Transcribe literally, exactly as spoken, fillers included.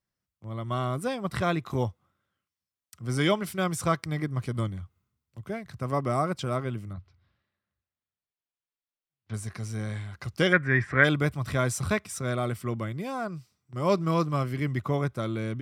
אבל מה זה, היא מתחילה לקרוא. וזה יום לפני המשחק נגד מקדוניה. אוקיי? כתבה בארץ של אריה לבנת. וזה כזה, הכותרת זה ישראל ב' מתחילה לשחק, ישראל א' לא בעניין, מאוד מאוד מעבירים ביקורת על